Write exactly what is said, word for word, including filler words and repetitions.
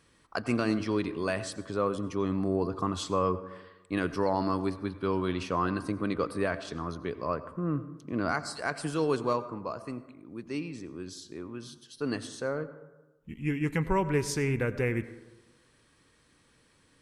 I think I enjoyed it less because I was enjoying more the kind of slow, you know, drama with, with Bill really Shine. I think when it got to the action, I was a bit like, hmm, you know, action, action was always welcome, but I think with these, it was it was just unnecessary. You you can probably see that David